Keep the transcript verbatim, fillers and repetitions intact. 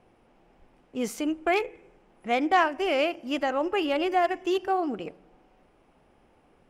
இது சிம்பிள். ரெண்டாவது, இதை ரொம்ப எளிதாக தீர்க்கவும் முடியும்.